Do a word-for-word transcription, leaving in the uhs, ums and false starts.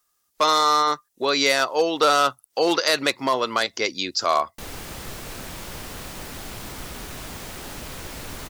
Uh, well, yeah, old, uh, old Ed McMullen might get Utah.